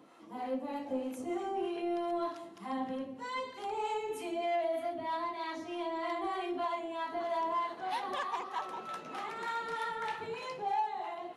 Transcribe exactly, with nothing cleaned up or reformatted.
Happy birthday to you. Happy birthday, dear Isabella. Now she ain't anybody after that.